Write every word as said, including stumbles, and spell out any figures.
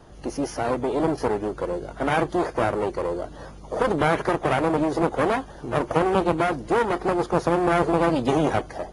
किसी साहिब इल्म से रुजू करेगा, अनारकी इख्तियार नहीं करेगा। खुद बैठकर कुरान मजीद उसने खोला और खोलने के बाद जो मतलब उसको समझ में आया उसने कहा कि यही हक है।